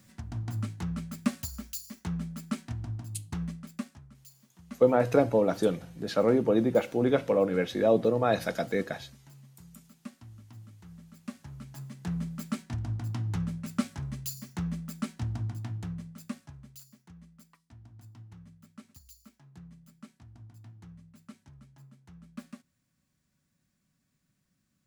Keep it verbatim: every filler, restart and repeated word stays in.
Fue maestra en Población, Desarrollo y Políticas Públicas por la Universidad Autónoma de Zacatecas.